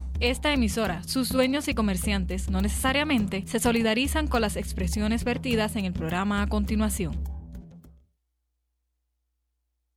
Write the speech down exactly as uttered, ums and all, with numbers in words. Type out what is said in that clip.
Esta emisora, sus dueños y comerciantes no necesariamente se solidarizan con las expresiones vertidas en el programa a continuación.